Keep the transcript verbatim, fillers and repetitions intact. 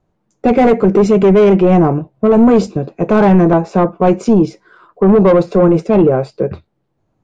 Tegelikult isegi veelgi enam. Olen mõistnud, et areneda saab vaid siis, kui mugavustsoonist välja astud.